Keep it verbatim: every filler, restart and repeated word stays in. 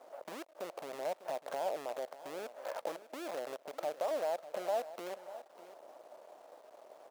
wie zum Thema Chakra im Magazin und Übe mit Nicole Baumgart zum Beispiel.